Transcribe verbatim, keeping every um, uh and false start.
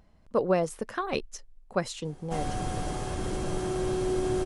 "But where's the kite?" questioned Ned.